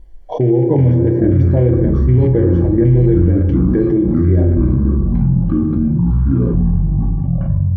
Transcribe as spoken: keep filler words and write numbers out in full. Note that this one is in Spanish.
Jugó como especialista defensivo pero saliendo desde el quinteto inicial.